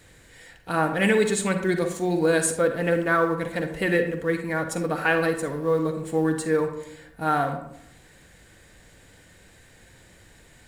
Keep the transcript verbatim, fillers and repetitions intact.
Um, and I know we just went through the full list, but I know now we're going to kind of pivot into breaking out some of the highlights that we're really looking forward to. Um,